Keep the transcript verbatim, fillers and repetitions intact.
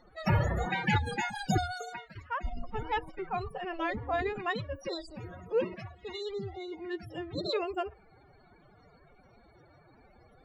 Und herzlich willkommen zu einer neuen Folge Manifestation und Reading mit Video. Und sonst